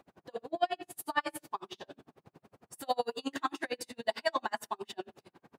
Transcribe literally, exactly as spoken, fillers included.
the void size function. So in contrary to the hello mass function,